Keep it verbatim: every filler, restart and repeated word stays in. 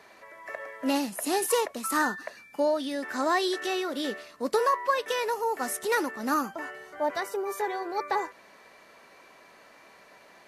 ねえ先生ってさ、こういう可愛い系より大人っぽい系の方が好きなのかな？私もそれ思った。